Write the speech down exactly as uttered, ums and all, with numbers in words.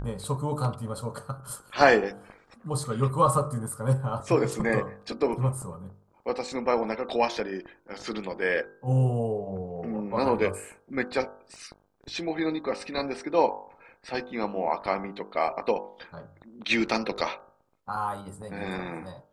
ね、食後感って言いましょうか。はい。もしくは翌朝っていうんですかね。あそうですね。ちょっとちょっと、きますわね。私の場合お腹壊したりするので、うおー、ん、わなので、かります。めっちゃ、す霜降りの肉は好きなんですけど、最近はもう赤身とか、あと、はい。牛タンとか、ああ、いいですね、う牛タンですん、ね。